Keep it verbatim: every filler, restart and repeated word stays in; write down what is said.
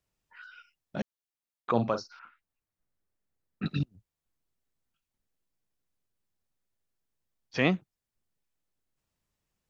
Ay, compas. ¿Sí?